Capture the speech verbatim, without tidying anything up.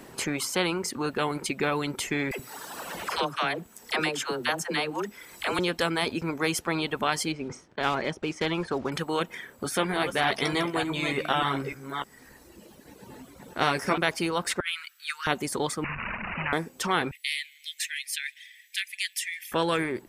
to settings, we're going to go into clock hide and make sure that that's enabled. And when you've done that, you can respring your device using uh, S B settings or Winterboard or something like that. And then when you um, uh, come back to your lock screen, you'll have this awesome you know, time and lock screen. So don't forget to follow